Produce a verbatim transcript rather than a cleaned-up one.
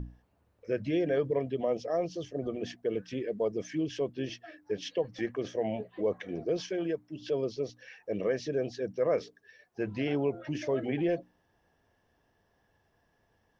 The D A in Heilbron demands answers from the municipality about the fuel shortage that stopped vehicles from working. This failure puts services and residents at risk. The D A will push for immediate